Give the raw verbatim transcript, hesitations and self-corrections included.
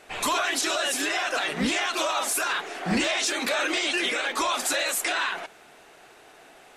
Кончилось лето, нету овса, нечем кормить игроков ЦСКА.